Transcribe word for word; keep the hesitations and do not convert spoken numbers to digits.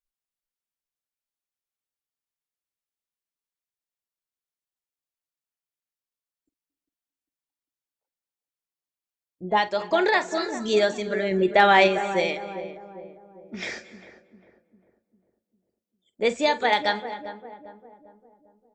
Datos. Con razón Guido siempre me invitaba a ese. Decía para cambiar.